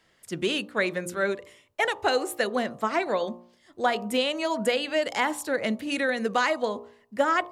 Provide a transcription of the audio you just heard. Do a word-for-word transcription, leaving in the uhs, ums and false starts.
to be, Cravens wrote in a post that went viral. Like Daniel, David, Esther, and Peter in the Bible, God